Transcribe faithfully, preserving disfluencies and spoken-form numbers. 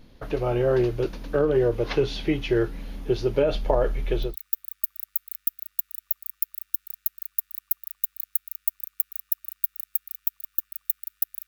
talked about area, but earlier, but this feature is the best part because it's